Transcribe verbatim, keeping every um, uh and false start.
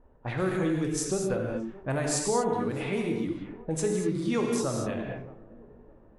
I heard how you withstood them, and I scorned you and hated you, and said you would yield someday.